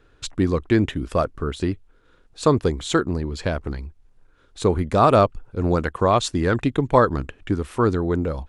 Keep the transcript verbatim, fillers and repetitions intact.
Must be looked into, thought Percy. Something certainly was happening. So he got up and went across the empty compartment to the further window.